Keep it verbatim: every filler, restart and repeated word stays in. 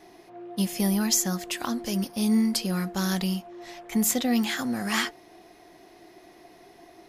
You feel yourself dropping into your body, considering how miraculous